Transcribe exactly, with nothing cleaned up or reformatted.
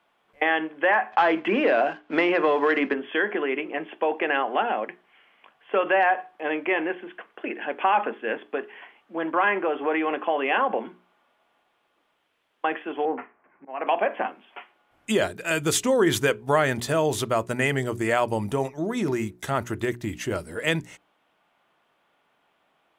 And that idea may have already been circulating and spoken out loud. So that, and again, this is complete hypothesis, but when Brian goes, what do you want to call the album? Mike says, well, what about Pet Sounds? Yeah, uh, the stories that Brian tells about the naming of the album don't really contradict each other. And